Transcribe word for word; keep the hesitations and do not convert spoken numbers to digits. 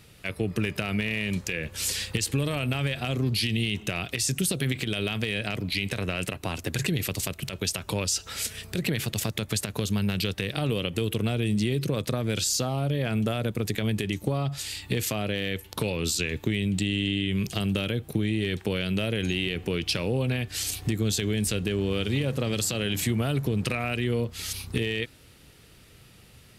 completamente. Esplora la nave arrugginita. E se tu sapevi che la nave arrugginita era dall'altra parte, perché mi hai fatto fare tutta questa cosa? Perché mi hai fatto fare tutta questa cosa, mannaggia te? Allora, devo tornare indietro, attraversare, andare praticamente di qua e fare cose, quindi andare qui e poi andare lì e poi ciaone. Di conseguenza devo riattraversare il fiume al contrario e